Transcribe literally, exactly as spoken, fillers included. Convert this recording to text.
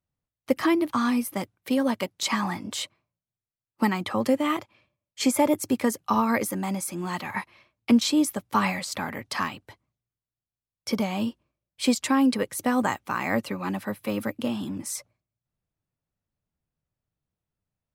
The kind of eyes that feel like a challenge. When I told her that, she said it's because R is a menacing letter, and she's the fire starter type. Today, she's trying to expel that fire through one of her favorite games.